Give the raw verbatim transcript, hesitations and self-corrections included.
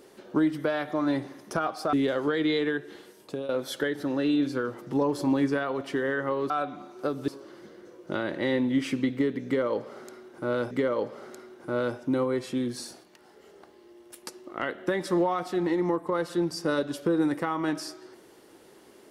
reach back on the top side of the uh, radiator to scrape some leaves or blow some leaves out with your air hose of this, uh, and you should be good to go. Uh, go. Uh, no issues. Alright, thanks for watching. Any more questions, uh, just put it in the comments.